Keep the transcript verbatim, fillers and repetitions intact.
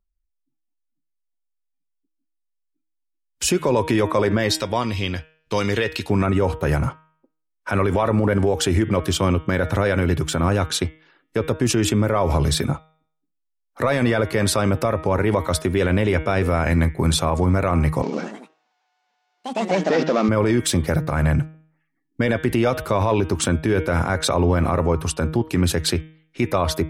Psykologi, joka oli meistä vanhin, toimi retkikunnan johtajana. Hän oli varmuuden vuoksi hypnotisoinut meidät rajanylityksen ajaksi, jotta pysyisimme rauhallisina. Rajan jälkeen saimme tarpoa rivakasti vielä neljä päivää ennen kuin saavuimme rannikolle. Tehtävämme oli yksinkertainen. Meidän piti jatkaa hallituksen työtä X-alueen arvoitusten tutkimiseksi hitaasti